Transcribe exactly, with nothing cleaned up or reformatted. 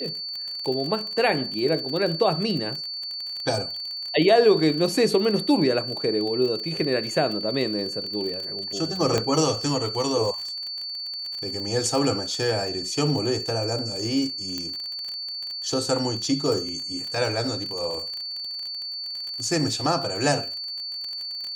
como más tranqui, eran, como eran todas minas. Claro. Hay algo que, no sé, son menos turbias las mujeres, boludo. Estoy generalizando, también deben ser turbias en algún punto. Yo tengo recuerdos, tengo recuerdos de que Miguel Saulo me lleve a dirección, boludo, y estar hablando ahí y yo ser muy chico y, y estar hablando tipo, no sé, me llamaba para hablar.